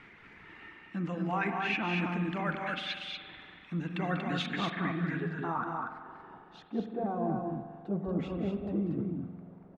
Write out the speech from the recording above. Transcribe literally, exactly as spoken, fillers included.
And the light shineth in darkness, and the darkness comprehended it not. Skip down to verse fourteen.